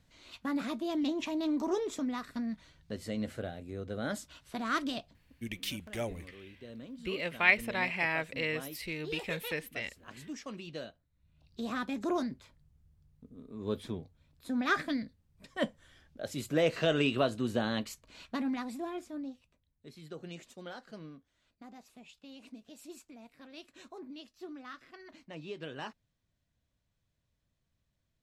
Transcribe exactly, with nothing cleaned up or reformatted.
Wann hat der Mensch einen Grund zum Lachen? Das ist eine Frage, oder was? Frage. You to keep going. The advice that I have is to be consistent. Was sagst du schon wieder? Ich habe Grund. Wozu? Zum Lachen. Das ist lächerlich, was du sagst. Warum lachst du also nicht? Es ist doch nicht zum Lachen. Na, das verstehe ich nicht. Es ist lächerlich und nicht zum Lachen. Na, jeder lacht.